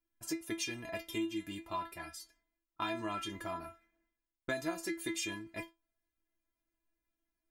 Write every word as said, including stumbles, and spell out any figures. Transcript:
Fantastic Fiction at K G B podcast. I'm Rajan Khanna. Fantastic Fiction at